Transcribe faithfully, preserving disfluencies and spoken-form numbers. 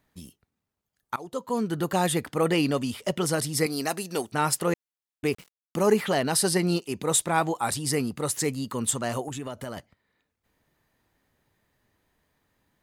Autokont dokáže k prodeji nových Apple zařízení nabídnout nástroje pro rychlé nasazení i pro správu a řízení prostředí koncového uživatele.